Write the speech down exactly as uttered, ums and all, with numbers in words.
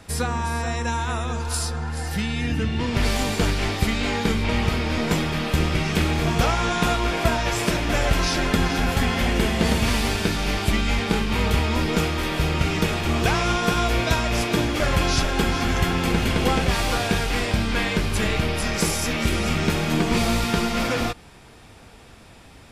Side out, feel the move, feel the move. Love fascination, feel the move, feel the move. Love exploration, whatever it may take to see.